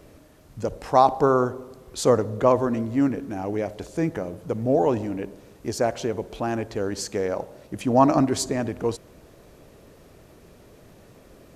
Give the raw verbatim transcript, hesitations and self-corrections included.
The proper sort of governing unit now we have to think of, the moral unit, is actually of a planetary scale. If you want to understand it, go